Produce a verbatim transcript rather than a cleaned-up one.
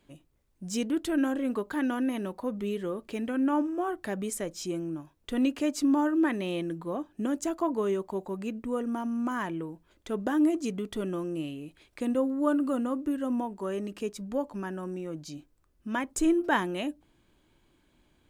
Ji duto noringo ka noneno kobiro kendo nomor kabisa chieng'no. To nikech mor mane en go, nochako goyo koko gi duol mamalo. To bang'e ji duto nong'eye. Kendo wuon go nobiro mogoye nikech buok manomiyo ji. Matin bang'e,